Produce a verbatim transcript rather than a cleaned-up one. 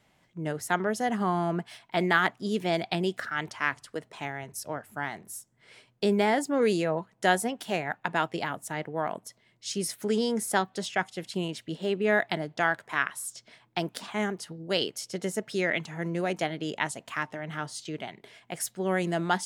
no summers at home, and not even any contact with parents or friends. Inez Murillo doesn't care about the outside world. She's fleeing self-destructive teenage behavior and a dark past, and can't wait to disappear into her new identity as a Catherine House student, exploring the must